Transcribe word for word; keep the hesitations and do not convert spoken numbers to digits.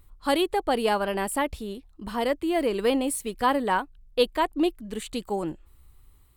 हरित पर्यावरणासाठी भारतीय रेल्वेने स्वीकारला एकात्मिक दृष्टिकोन